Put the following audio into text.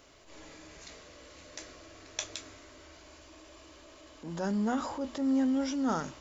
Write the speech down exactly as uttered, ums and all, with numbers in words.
да нахуй ты мне нужна